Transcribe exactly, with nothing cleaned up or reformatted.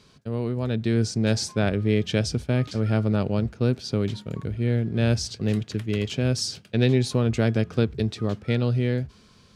And what we want to do is nest that V H S effect that we have on that one clip. So we just want to go here, nest, name it to V H S. And then you just want to drag that clip into our panel here.